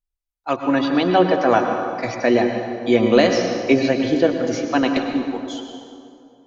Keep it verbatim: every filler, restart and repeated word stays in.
El coneixement del català, castellà i anglès és requisit per participar en aquest concurs.